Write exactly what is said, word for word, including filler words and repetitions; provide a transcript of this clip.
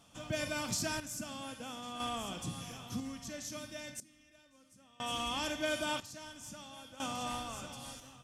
ببخشن سادات کوچه شده تیره و تار ببخشن سادات